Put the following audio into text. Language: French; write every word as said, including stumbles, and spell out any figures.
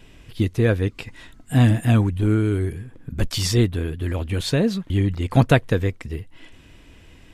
qui étaient avec un, un ou deux baptisés de, de leur diocèse. Il y a eu des contacts avec des,